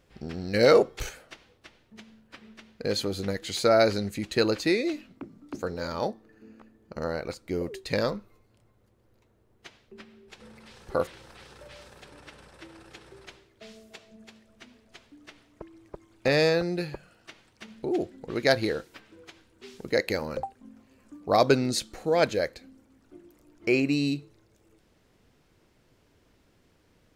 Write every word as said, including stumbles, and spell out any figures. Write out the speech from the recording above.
Nope. This was an exercise in futility. For now. Alright, let's go to town. Perfect. And... ooh, what do we got here? What we got going? Robin's Project. eighty...